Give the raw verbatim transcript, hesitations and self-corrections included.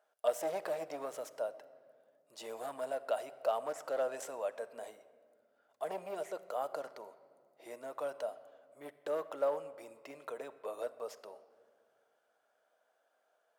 असेही काही दिवस असतात जेव्हा मला काही कामच करावेसं वाटत नाही आणि मी असं का करतो हे न कळता मी टक लावून भिंतींकडे बघत बसतो.